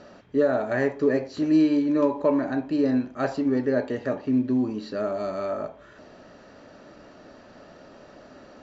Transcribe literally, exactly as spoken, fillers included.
Yeah, I have to actually, you know, call my auntie and ask him whether I can help him do his uh